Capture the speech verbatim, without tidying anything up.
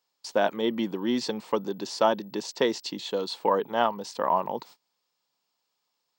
That may be the reason for the decided distaste he shows for it now, Mister Arnold.